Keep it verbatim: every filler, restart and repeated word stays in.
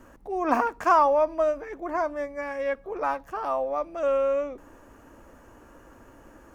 กูรักเขาว่ามึงให้กูทำยังไงอะกูรักเขาว่ามึง